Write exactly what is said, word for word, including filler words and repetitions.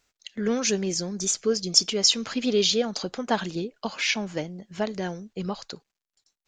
Longes-Maisons dispose d'une situation privilégiée entre Pontarlier, Orchamps-Veynes, Val-d'Aon et Morteau.